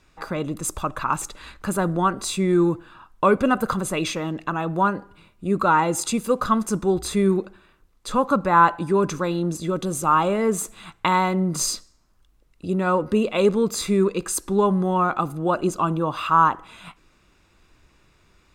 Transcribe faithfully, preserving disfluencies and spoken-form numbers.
created this podcast because I want to open up the conversation and I want you guys to feel comfortable to talk about your dreams, your desires, and, you know, be able to explore more of what is on your heart.